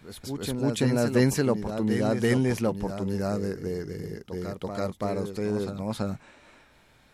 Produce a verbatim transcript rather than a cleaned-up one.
escúchenlas, escúchenlas dense la oportunidad, denles la oportunidad de, de, de, de tocar, tocar para ustedes, ¿no? O sea,